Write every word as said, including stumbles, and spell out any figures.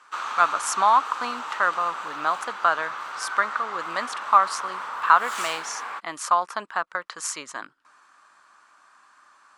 Rub a small, clean turbo with melted butter, sprinkle with minced parsley, powdered mace, and salt and pepper to season.